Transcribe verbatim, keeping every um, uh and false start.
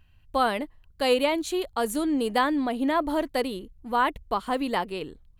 पण कैऱ्यांची अजून निदान महिनाभर तरी वाट पाहावी लागेल.